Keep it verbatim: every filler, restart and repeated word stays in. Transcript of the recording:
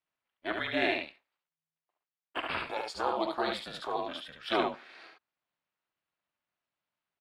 every day. That's not what Christ has called us to. So,